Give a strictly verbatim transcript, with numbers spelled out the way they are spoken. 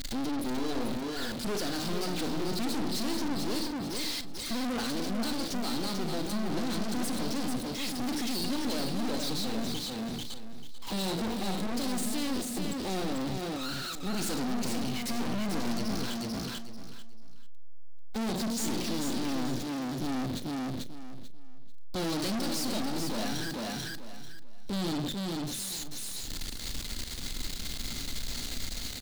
그러잖아. 건강적으로 계속 계속 계속 그런 걸 안 해. 건강 같은 거 안 하고 뭐 그런 거 안 하면서 거지. 근데 그게 이런 거야. 물이 없었어요. 어, 어, 굉장히 쎄, 쎄, 어, 물이 있어도 못 돼. 그래서 안 되고, 안 되고. 어, 그치. 응, 응, 응, 응. 어, 냉각수가 없는 거야. 거야. 응, 응.